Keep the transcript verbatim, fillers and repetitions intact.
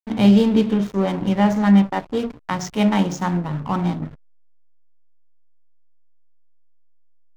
egin dituzuen idazlanetatik azkena izan da, honen.